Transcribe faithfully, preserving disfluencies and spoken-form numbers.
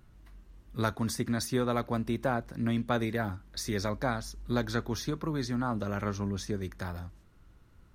La consignació de la quantitat no impedirà, si és el cas, l'execució provisional de la resolució dictada.